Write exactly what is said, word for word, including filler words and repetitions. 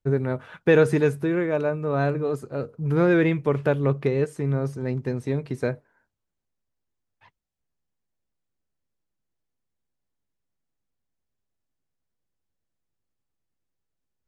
de nuevo. Pero si le estoy regalando algo, o sea, no debería importar lo que es, sino es la intención, quizá.